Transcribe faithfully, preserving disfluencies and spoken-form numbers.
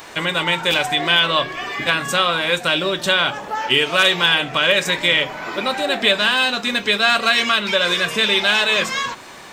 Tremendamente lastimado, cansado de esta lucha. Y Rayman parece que pues no tiene piedad, no tiene piedad Rayman de la dinastía Linares.